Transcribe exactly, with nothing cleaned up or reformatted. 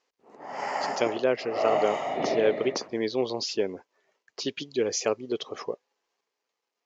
C'est un village-jardin qui abrite des maisons anciennes, typiques de la Serbie d'autrefois.